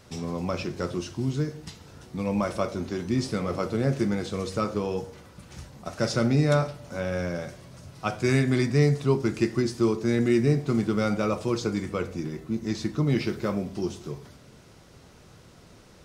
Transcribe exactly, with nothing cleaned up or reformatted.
Non ho mai cercato scuse, non ho mai fatto interviste, non ho mai fatto niente, me ne sono stato a casa mia eh, a tenermeli dentro, perché questo tenermeli dentro mi doveva dare la forza di ripartire. E siccome io cercavo un posto